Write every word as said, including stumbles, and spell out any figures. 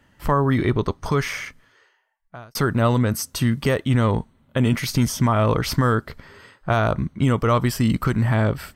far were you able to push uh, certain elements to get, you know, an interesting smile or smirk? Um, you know, but obviously you couldn't have